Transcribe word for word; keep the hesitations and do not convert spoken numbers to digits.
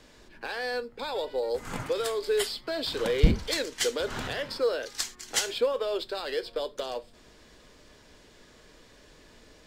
And powerful for those especially intimate. Excellent. I'm sure those targets felt the